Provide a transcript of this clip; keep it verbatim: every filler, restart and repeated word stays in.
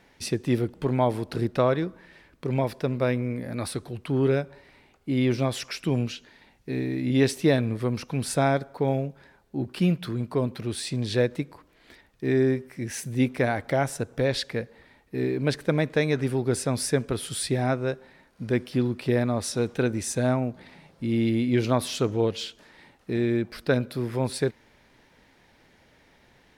Iniciativa que promove o território, promove também a nossa cultura e os nossos costumes. E este ano vamos começar com o quinto encontro cinegético, que se dedica à caça, pesca, mas que também tem a divulgação sempre associada daquilo que é a nossa tradição e, e os nossos sabores. Portanto, vão ser